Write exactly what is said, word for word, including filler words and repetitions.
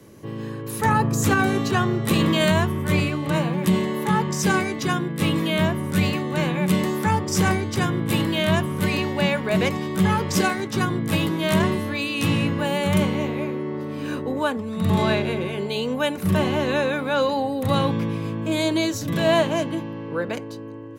Frogs are jumping everywhere. Frogs are jumping everywhere. Frogs are jumping everywhere. Ribbit, frogs are jumping everywhere. One morning when Pharaoh woke in his bed, Ribbit,